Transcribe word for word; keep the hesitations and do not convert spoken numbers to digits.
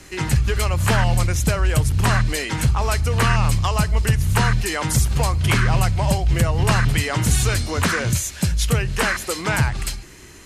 You're gonna fall when the stereos pump me. I like to rhyme, I like my beats funky, I'm spunky, I like my oatmeal lumpy, I'm sick with this, straight gangsta Mac.